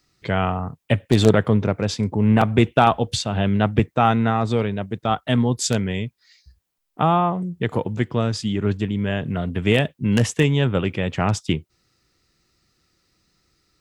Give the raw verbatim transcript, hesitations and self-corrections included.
epizoda kontrapressingu nabitá obsahem, nabitá názory, nabitá emocemi a jako obvykle si ji rozdělíme na dvě nestejně veliké části.